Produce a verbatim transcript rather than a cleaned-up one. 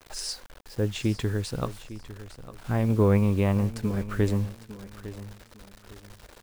said she to herself. I am going again into my prison.